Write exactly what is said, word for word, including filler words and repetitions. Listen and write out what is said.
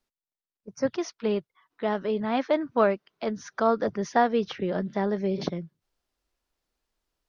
He took his plate, grabbed a knife and fork, and scowled at the savagery on television.